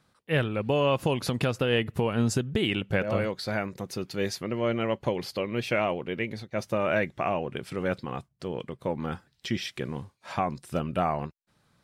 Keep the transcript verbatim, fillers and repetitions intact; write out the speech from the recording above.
Eller bara folk som kastar ägg på ens bil, Peter. Det har ju också hänt naturligtvis. Men det var ju när det var Polestar. Nu kör Audi. Det är ingen som kastar ägg på Audi. För då vet man att då, då kommer tysken och hunt them down.